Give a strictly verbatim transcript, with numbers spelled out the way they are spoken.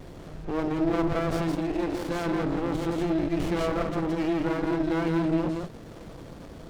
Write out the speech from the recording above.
ومن مقاصد إرسال الرسل البشارة لعباد الله